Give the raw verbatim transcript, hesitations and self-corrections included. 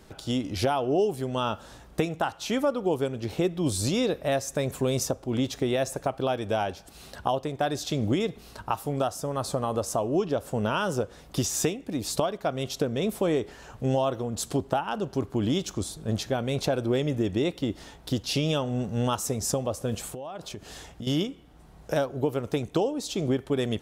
Que já houve uma tentativa do governo de reduzir esta influência política e esta capilaridade ao tentar extinguir a Fundação Nacional da Saúde, a FUNASA, que sempre, historicamente, também foi um órgão disputado por políticos. Antigamente era do M D B, que, que tinha um, uma ascensão bastante forte, e é, o governo tentou extinguir por M